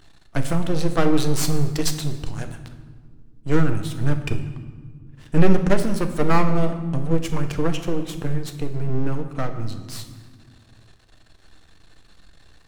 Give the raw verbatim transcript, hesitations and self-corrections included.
I felt as if I was in some distant planet, Uranus or Neptune, and in the presence of phenomena of which my terrestrial experience gave me no cognizance.